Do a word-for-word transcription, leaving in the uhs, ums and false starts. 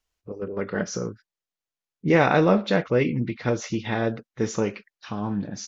a little aggressive. Yeah, I love Jack Layton because he had this like calmness